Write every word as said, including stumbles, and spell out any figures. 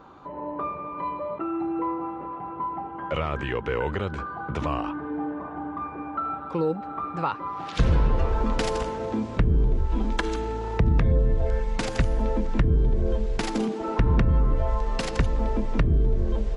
Rádio Beograd dva. Klub dva.